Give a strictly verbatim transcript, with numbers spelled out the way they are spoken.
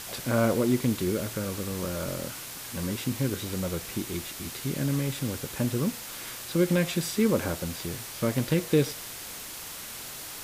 uh, what you can do, I've got a little uh, animation here. This is another P H E T animation with a pendulum. So we can actually see what happens here. So I can take this